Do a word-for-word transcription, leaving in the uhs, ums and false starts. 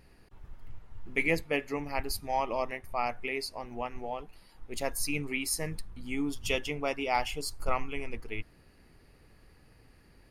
The biggest bedroom had a small ornate fireplace on one wall, which had seen recent use judging by the ashes crumbling in the grate.